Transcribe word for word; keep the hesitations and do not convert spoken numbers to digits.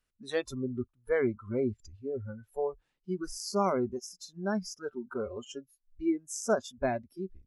The gentleman looked very grave to hear her, for he was sorry that such a nice little girl should be in such bad keeping.